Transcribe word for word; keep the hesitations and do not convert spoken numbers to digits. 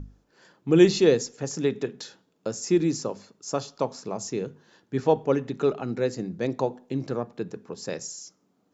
Malaysia has facilitated a series of such talks last year before political unrest in Bangkok interrupted the process.